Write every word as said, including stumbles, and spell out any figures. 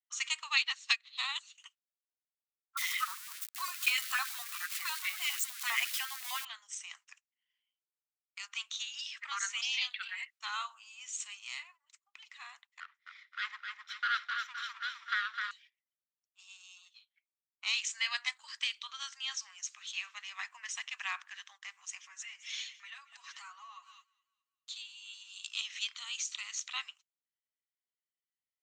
Você quer que eu vá aí na sua casa? Porque tá complicado mesmo, tá? É que eu não moro lá no centro. Eu tenho que ir Você pro mora no sítio, centro né? e tal, e isso aí é muito complicado, cara. Mas, mas eu te falar, tá sentindo saudade. E é isso, né? Eu até cortei todas as minhas unhas, porque eu falei, vai começar a quebrar, porque eu já tô um tempo sem fazer. Melhor eu cortar logo, que evita estresse pra mim.